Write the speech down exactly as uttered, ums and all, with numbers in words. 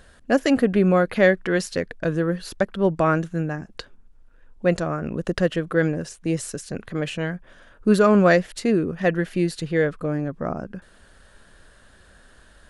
Nothing could be more characteristic of the respectable bond than that, went on, with a touch of grimness, the assistant commissioner, whose own wife, too, had refused to hear of going abroad.